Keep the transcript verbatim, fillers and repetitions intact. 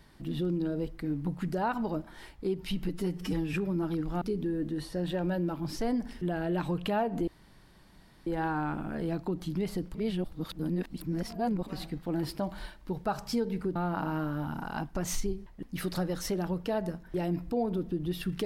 de zones avec beaucoup d'arbres. Et puis peut-être qu'un jour on arrivera de, de Saint-Germain-de-Marencennes, la, la rocade, et, et, à, et à continuer cette projet. Parce que pour l'instant, pour partir du côté à, à passer, il faut traverser la rocade. Il y a un pont de, dessous lequel